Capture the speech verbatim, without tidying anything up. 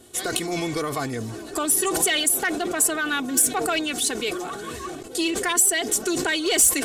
z takim umundurowaniem? Konstrukcja jest tak dopasowana, abym spokojnie przebiegła. Kilkaset tutaj jest tych